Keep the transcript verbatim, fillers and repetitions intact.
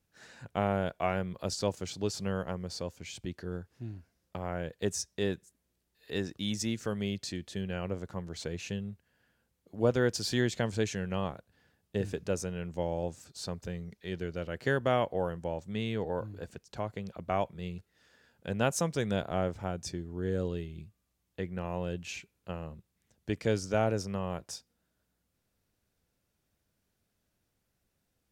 Uh, I'm a selfish listener. I'm a selfish speaker. Hmm. Uh, it's it is easy for me to tune out of a conversation, whether it's a serious conversation or not, if it doesn't involve something either that I care about or involve me, or mm. if it's talking about me. And that's something that I've had to really acknowledge, um, because that is not,